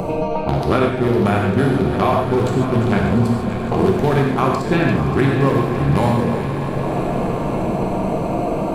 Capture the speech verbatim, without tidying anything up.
Athletic field managers and golf course superintendents are reporting outstanding free throws from North